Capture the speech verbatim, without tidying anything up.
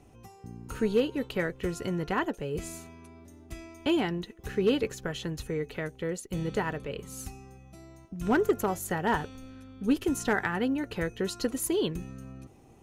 create your characters in the database, and create expressions for your characters in the database. Once it's all set up, we can start adding your characters to the scene.